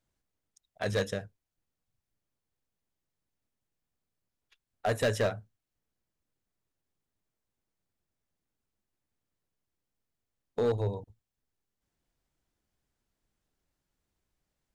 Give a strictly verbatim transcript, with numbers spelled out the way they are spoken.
अच्छा अच्छा। अच्छा अच्छा। ओहो।